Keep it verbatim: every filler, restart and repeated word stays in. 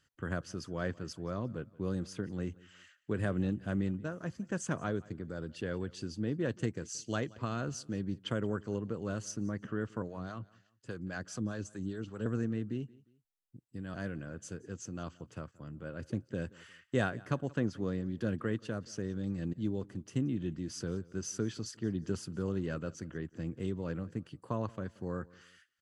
perhaps his wife as well, but William certainly would have an, in, I mean, that, I think that's how I would think about it, Joe, which is maybe I take a slight pause, maybe try to work a little bit less in my career for a while to maximize the years, whatever they may be. You know, I don't know. It's a, it's an awful tough one, but I think the, yeah, a couple things, William, you've done a great job saving and you will continue to do so. The Social Security disability, yeah, that's a great thing. Able, I don't think you qualify for,